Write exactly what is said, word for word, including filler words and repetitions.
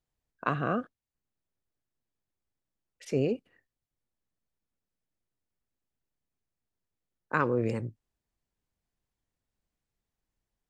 Ajá, sí. Ah, muy bien.